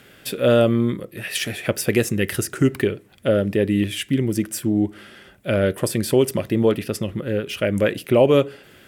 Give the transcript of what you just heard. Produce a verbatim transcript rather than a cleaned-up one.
Ähm, ich ich habe es vergessen, der Chris Köpke, ähm, der die Spielmusik zu äh, Crossing Souls macht, dem wollte ich das noch äh, schreiben, weil ich glaube,